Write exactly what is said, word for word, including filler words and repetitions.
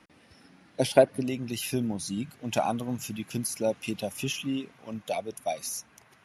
Er schreibt gelegentlich Filmmusik, unter anderem für die Künstler Peter Fischli und David Weiss.